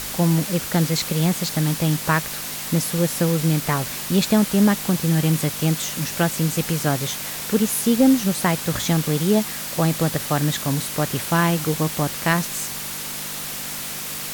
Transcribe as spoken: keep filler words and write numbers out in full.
como educamos as crianças também tem impacto na sua saúde mental. E este é um tema a que continuaremos atentos nos próximos episódios. Por isso, siga-nos no site do Região de Leiria ou em plataformas como Spotify, Google Podcasts